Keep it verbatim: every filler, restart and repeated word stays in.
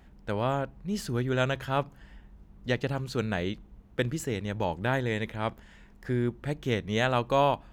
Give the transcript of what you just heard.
แต่ว่านี่สวยอยู่แล้วนะครับอยากจะทำส่วนไหนเป็นพิเศษเนี่ยบอกได้เลยนะครับคือแพ็กเกจนี้เราก็